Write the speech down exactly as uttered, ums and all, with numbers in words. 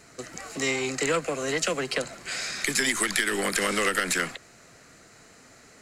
De interior por derecha o por izquierda. ¿Qué te dijo el Tero cuando te mandó a la cancha?